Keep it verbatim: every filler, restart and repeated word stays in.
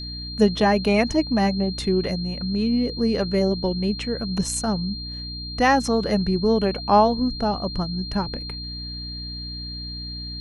The gigantic magnitude and the immediately available nature of the sum dazzled and bewildered all who thought upon the topic.